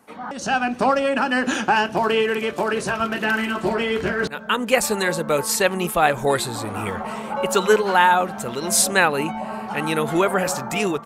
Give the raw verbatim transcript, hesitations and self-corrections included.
forty-seven, forty-eight hundred, and forty-eight to get forty-seven, mid down in a forty-eight. Now, I'm guessing there's about seventy-five horses in here. It's a little loud, it's a little smelly, and you know, whoever has to deal with